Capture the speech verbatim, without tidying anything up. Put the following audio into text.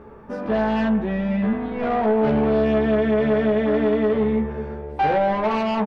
stand in your way, for our